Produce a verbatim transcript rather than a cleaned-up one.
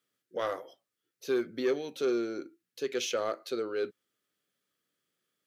Wow. To be able to take a shot to the rib